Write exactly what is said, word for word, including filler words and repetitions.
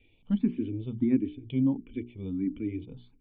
Criticisms of the editor do not particularly please us.